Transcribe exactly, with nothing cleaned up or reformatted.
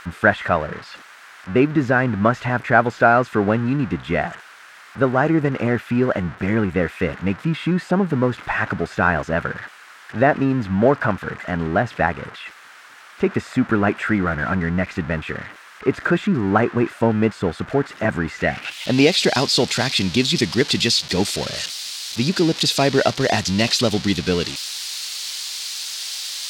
Fresh colors. They've designed must-have travel styles for when you need to jet. The lighter-than-air feel and barely-there fit make these shoes some of the most packable styles ever. That means more comfort and less baggage. Take the super light Tree Runner on your next adventure. Its cushy, lightweight foam midsole supports every step, and the extra outsole traction gives you the grip to just go for it. The eucalyptus fiber upper adds next-level breathability.